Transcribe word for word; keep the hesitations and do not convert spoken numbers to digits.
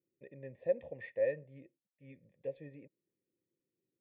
in den Zentrum stellen, die die dass wir sie